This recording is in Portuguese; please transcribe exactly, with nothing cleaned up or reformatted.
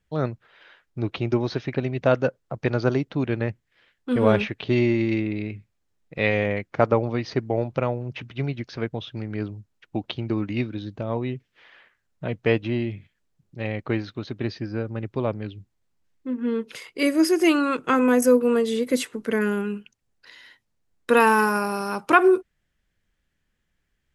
falando. No Kindle você fica limitada apenas à leitura, né? Eu Uhum. acho que é, cada um vai ser bom para um tipo de mídia que você vai consumir mesmo. Tipo, Kindle livros e tal, e iPad é, coisas que você precisa manipular mesmo. Uhum. E você tem ah, mais alguma dica, tipo, pra, pra, pra